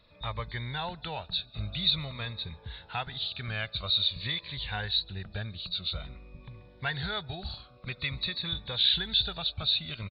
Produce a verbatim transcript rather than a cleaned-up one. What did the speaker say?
Aber genau dort, in diesen Momenten, habe ich gemerkt, was es wirklich heißt, lebendig zu sein. Mein Hörbuch mit dem Titel »Das Schlimmste, was passieren